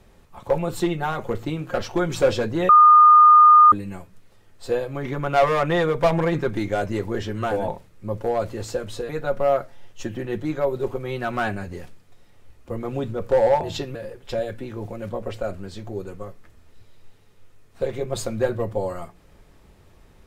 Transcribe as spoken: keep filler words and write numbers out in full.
Ako më të si na, kur tim, ka shkojmë që tash atje, se më i kemë në avra neve pa më rritë të pika atje, ku ishim majnë, më po atje, sepse veta pra që ty në pika u duke me ina majnë atje. Për me mujtë me po, ishin me qaja piko, kone pa për shtatë me si kodër, pa. Dhe ke më së mdelë për para.